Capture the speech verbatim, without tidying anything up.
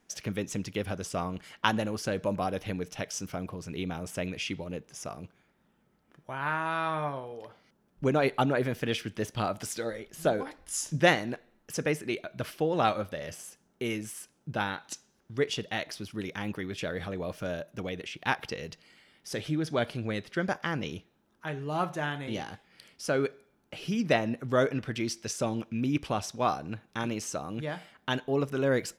to convince him to give her the song, and then also bombarded him with texts and phone calls and emails saying that she wanted the song. Wow. We're not, I'm not even finished with this part of the story. So what? then, so basically the fallout of this is that Richard X was really angry with Geri Halliwell for the way that she acted. So he was working with, do you remember Annie? I loved Annie. Yeah. So he then wrote and produced the song Me Plus One, Annie's song. Yeah. And all of the lyrics